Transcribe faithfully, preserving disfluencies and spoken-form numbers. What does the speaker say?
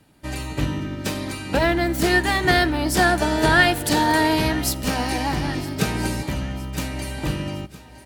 Burning through the memories of a lifetime's past.